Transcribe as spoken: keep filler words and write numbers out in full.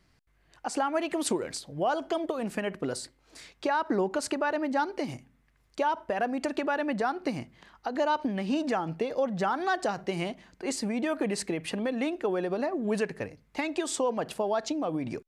अस्सलाम वालेकुम students, welcome to infinite plus. क्या आप लोकस के बारे में जानते हैं? क्या आप पैरामीटर के बारे में जानते हैं? अगर आप नहीं जानते और जानना चाहते हैं तो इस वीडियो के डिस्क्रिप्शन में लिंक अवेलेबल है, विजिट करें। Thank you so much for watching my video.